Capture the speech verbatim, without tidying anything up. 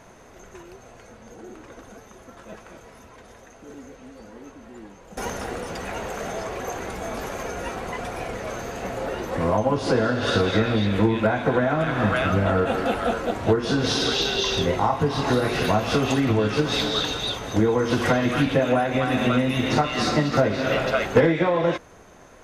We're almost there, so again we move back around and our horses in the opposite direction. Watch those lead horses. Wheel horses trying to keep that wagon in tucks and tight. There you go. Let's